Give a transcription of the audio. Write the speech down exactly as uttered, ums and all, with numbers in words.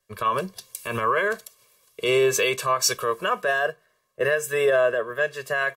uncommon. And my rare is a Toxicroak. Not bad. It has the uh, that revenge attack